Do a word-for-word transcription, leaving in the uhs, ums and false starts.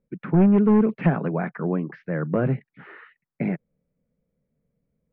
between your little tallywhacker winks there, buddy. And